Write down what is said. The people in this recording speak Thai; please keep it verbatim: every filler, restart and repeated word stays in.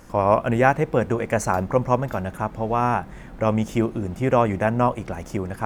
ขออนุญาตให้เปิดดูเอกสารพร้อมๆกันก่อนนะครับเพราะว่าเรามีคิวอื่นที่รออยู่ด้านนอกอีกหลายคิวนะครับ